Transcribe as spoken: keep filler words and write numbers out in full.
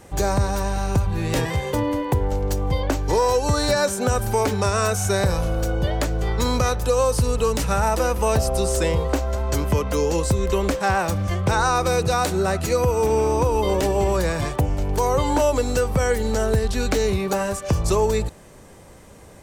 God, yeah. Oh yes, not for myself, but those who don't have a voice to sing, and for those who don't have have a God like you, yeah. For a moment, the very knowledge you gave us, so we